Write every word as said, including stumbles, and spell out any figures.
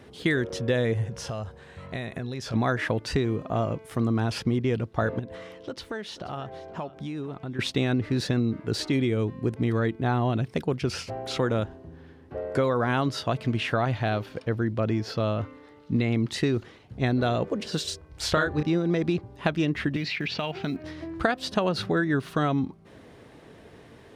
Here today, it's uh, and Lisa Marshall, too, uh, from the Mass Media Department. Let's first uh, help you understand who's in the studio with me right now, and I think we'll just sort of go around so I can be sure I have everybody's uh, name, too. And uh, we'll just start with you and maybe have you introduce yourself and perhaps tell us where you're from.